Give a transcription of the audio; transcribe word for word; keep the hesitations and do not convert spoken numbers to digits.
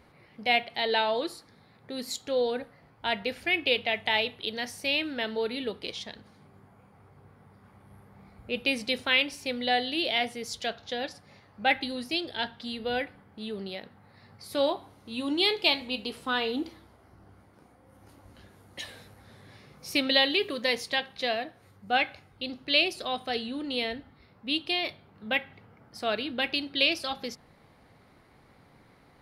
that allows to store a different data type in a same memory location. It is defined similarly as structures but using a keyword union. So union can be defined similarly to the structure, but in place of a union we can but sorry but in place of